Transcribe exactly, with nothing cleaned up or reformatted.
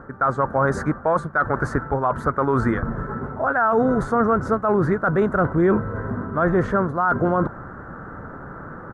as ocorrências que possam ter acontecido por lá para Santa Luzia? Olha, o São João de Santa Luzia está bem tranquilo. Nós deixamos lá comando